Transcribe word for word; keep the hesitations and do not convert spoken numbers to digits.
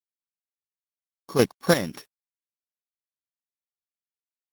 Click Print.